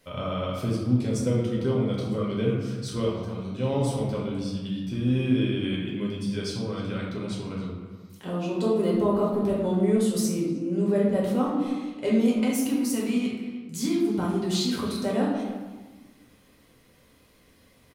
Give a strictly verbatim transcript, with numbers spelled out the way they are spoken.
À Facebook, Insta ou Twitter, on a trouvé un modèle, soit en termes d'audience, soit en termes de visibilité et, et de monétisation indirectement sur le réseau. Alors j'entends que vous n'êtes pas encore complètement mûr sur ces nouvelles plateformes, mais est-ce que vous savez dire, vous parliez de chiffres tout à l'heure,